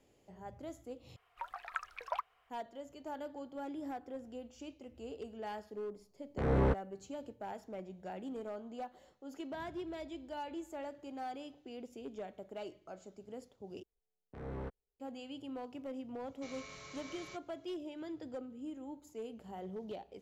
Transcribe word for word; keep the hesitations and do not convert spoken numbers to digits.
हाथरस से हाथरस के थाना कोतवाली हाथरस गेट क्षेत्र के इगलास रोड स्थित बिछिया के पास मैजिक गाड़ी ने रौंद दिया। उसके बाद ये मैजिक गाड़ी सड़क किनारे एक पेड़ से जा टकराई और क्षतिग्रस्त हो गई। देवी की मौके पर ही मौत हो गई, जबकि उसका पति हेमंत गंभीर रूप से घायल हो गया।